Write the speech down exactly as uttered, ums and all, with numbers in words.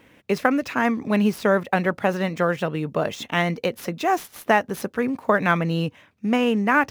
is from the time when he served under President George W. Bush, and it suggests that the Supreme Court nominee may not